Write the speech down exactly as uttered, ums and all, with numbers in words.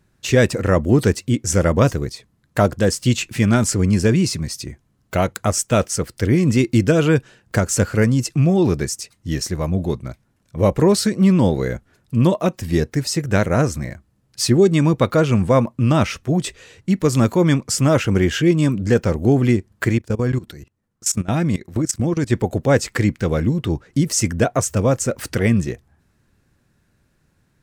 Начать работать и зарабатывать, как достичь финансовой независимости, как остаться в тренде и даже как сохранить молодость, если вам угодно. Вопросы не новые, но ответы всегда разные. Сегодня мы покажем вам наш путь и познакомим с нашим решением для торговли криптовалютой. С нами вы сможете покупать криптовалюту и всегда оставаться в тренде.